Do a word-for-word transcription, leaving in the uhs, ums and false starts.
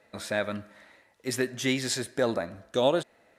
seven is that Jesus is building. God is